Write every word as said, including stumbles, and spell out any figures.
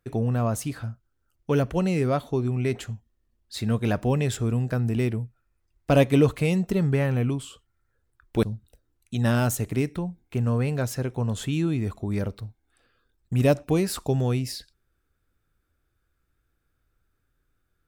con una vasija o la pone debajo de un lecho, sino que la pone sobre un candelero para que los que entren vean la luz. Pues, y nada secreto que no venga a ser conocido y descubierto. Mirad pues cómo oís,